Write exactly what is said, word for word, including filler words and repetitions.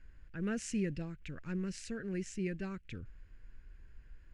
I must see a doctor. I must certainly see a doctor.